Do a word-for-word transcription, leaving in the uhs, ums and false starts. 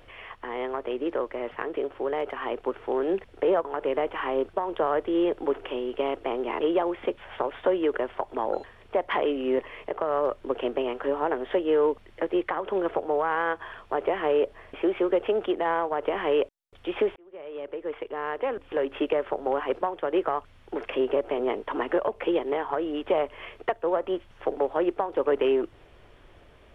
誒，我哋呢度嘅省政府咧就係撥款俾我哋咧，就係幫助一啲末期嘅病人喺休息所需要嘅服務，即係譬如一個末期病人佢可能需要有啲交通嘅服務啊，或者係少少嘅清潔啊，或者係煮少少嘅嘢俾佢食啊，即係類似嘅服務係幫助呢個末期嘅病人同埋佢屋企人咧可以即係得到一啲服務，可以幫助佢哋。